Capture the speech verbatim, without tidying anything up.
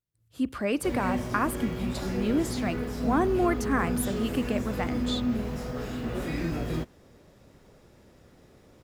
He prayed to God, asking him to renew his strength one more time so he could get revenge.